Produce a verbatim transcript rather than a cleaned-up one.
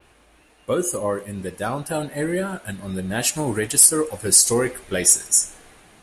Both are in the downtown area and on the National Register of Historic Places.